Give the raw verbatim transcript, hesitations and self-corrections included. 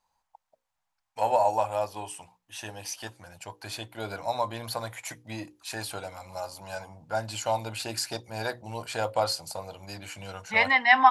Baba Allah razı olsun. Bir şeyimi eksik etmedin. Çok teşekkür ederim ama benim sana küçük bir şey söylemem lazım. Yani bence şu anda bir şey eksik etmeyerek bunu şey yaparsın sanırım diye düşünüyorum şu an. Gene ne